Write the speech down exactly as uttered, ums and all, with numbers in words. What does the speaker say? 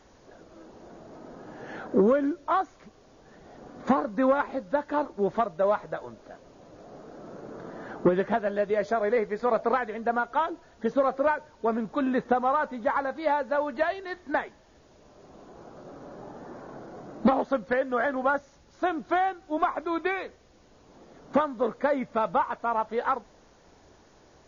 والأصل فرد واحد ذكر وفرد واحدة أنثى. وذلك هذا الذي أشار إليه في سورة الرعد عندما قال في سورة الرعد ومن كل الثمرات جعل فيها زوجين اثنين. ما هو صنفين نوعين وبس، صنفين ومحدودين. فانظر كيف بعثر في أرض